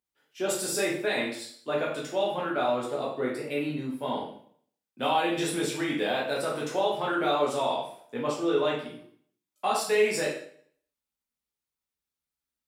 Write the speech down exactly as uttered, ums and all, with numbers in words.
Just to say thanks, like up to twelve hundred dollars to upgrade to any new phone. No, I didn't just misread that. That's up to twelve hundred dollars off. They must really like you. Us days at